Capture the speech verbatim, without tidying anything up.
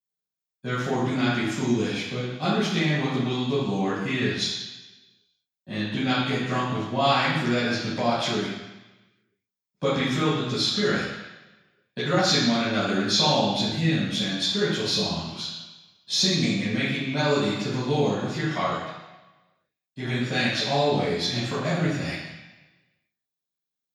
Therefore, do not be foolish, but understand what the will of the Lord is. And do not get drunk with wine, for that is debauchery, but be filled with the Spirit, addressing one another in psalms and hymns and spiritual songs, singing and making melody to the Lord with your heart, giving thanks always and for everything